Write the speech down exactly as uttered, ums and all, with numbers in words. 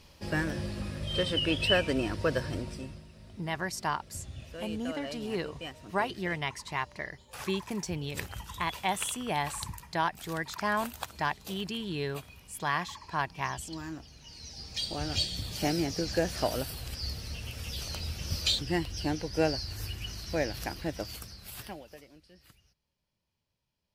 翻了，这是被车子碾过的痕迹。Never stops, and neither do you. Write your next chapter. Be continued at scs.georgetown.edu slash podcast. 完了，完了，前面都割草了。你看，全部割了，坏了，赶快走。看我的良知。